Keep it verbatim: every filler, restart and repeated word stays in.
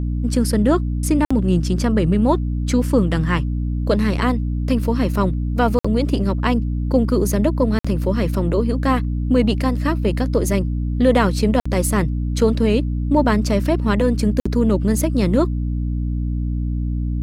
Trương Xuân Đức, sinh năm một nghìn chín trăm bảy mươi mốt, trú phường Đằng Hải, quận Hải An, thành phố Hải Phòng và vợ Nguyễn Thị Ngọc Anh cùng cựu giám đốc công an thành phố Hải Phòng Đỗ Hữu Ca, mười bị can khác về các tội danh lừa đảo chiếm đoạt tài sản, trốn thuế, mua bán trái phép hóa đơn chứng từ thu nộp ngân sách nhà nước,